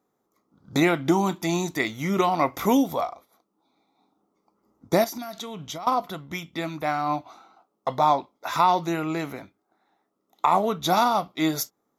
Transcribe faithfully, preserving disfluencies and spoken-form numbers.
they're doing things that you don't approve of. That's not your job to beat them down about how they're living. Our job is